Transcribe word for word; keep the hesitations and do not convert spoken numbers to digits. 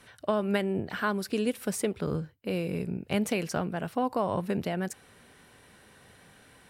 Og man har måske lidt forsimplede øh, antagelser om, hvad der foregår, og hvem det er, man skal.